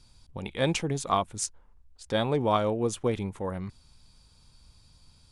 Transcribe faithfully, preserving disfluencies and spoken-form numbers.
When he entered his office, Stanley Weil was waiting for him.